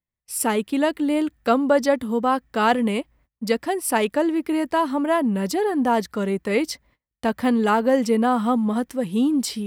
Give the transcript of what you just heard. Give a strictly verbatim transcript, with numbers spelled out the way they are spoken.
साइकिलक लेल कम बजट होबाक कारणेँ जखन साइकिल विक्रेता हमरा नजरअंदाज करैत अछि तखन लागल जेना हम महत्वहीन छी।